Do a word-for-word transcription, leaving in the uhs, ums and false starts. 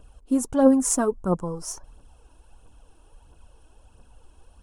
He's blowing soap bubbles.